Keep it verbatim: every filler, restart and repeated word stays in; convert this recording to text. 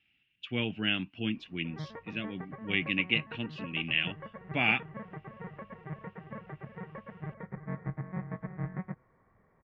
twelve round points wins. Is that what we're going to get constantly now? But